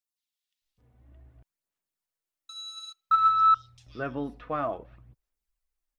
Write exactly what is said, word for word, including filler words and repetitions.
Level twelve.